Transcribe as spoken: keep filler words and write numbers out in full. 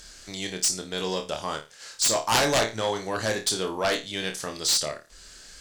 units in the middle of the hunt. So I like knowing we're headed to the right unit from the start.